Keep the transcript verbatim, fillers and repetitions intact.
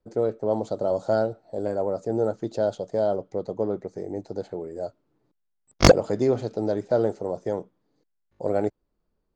Creo es que vamos a trabajar en la elaboración de una ficha asociada a los protocolos y procedimientos de seguridad. El objetivo es estandarizar la información, organizar